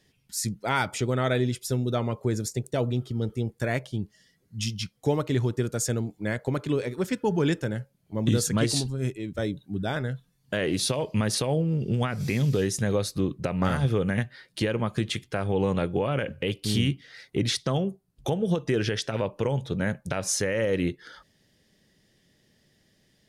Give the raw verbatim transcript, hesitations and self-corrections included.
Se, ah, chegou na hora ali, eles precisam mudar uma coisa, você tem que ter alguém que mantenha um tracking de, de como aquele roteiro tá sendo, né? Como aquilo... É o efeito borboleta, né? Uma mudança isso, mas, aqui, como vai mudar, né? É, e só, mas só um, um adendo a esse negócio do, da Marvel, ah. né? Que era uma crítica que tá rolando agora, é que hum. eles estão... Como o roteiro já estava pronto, né? Da série...